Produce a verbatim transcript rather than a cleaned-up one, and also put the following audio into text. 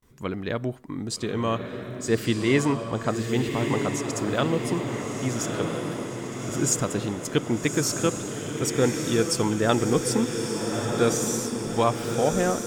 Weil im Lehrbuch müsst ihr immer sehr viel lesen, man kann sich wenig behalten, man kann es nicht zum Lernen nutzen. Dieses Skript. Das ist tatsächlich ein Skript, ein dickes Skript, das könnt ihr zum Lernen benutzen. Das war vorher